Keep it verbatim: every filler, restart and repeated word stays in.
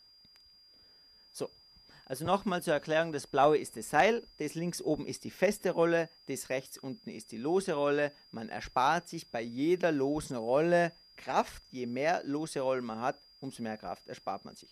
So, also nochmal zur Erklärung, das blaue ist das Seil, das links oben ist die feste Rolle, das rechts unten ist die lose Rolle. Man erspart sich bei jeder losen Rolle Kraft. Je mehr lose Rollen man hat, umso mehr Kraft erspart man sich.